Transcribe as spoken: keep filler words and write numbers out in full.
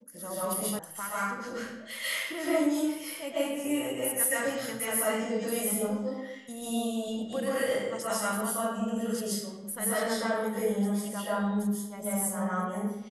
que já o sistema de facto, para mim, é que se calhar temos que pensar aqui muito exemplo e, e por, lá está, vamos falar de risco, começar a jogar um bocadinho, investigar muito nessa área.